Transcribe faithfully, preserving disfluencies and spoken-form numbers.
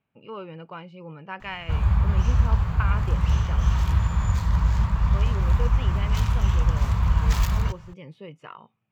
幼儿园的关系，我们大概我们已经快要八点睡觉了，所以我们就自己在那边蹭觉得，好啦，他如果十点睡着，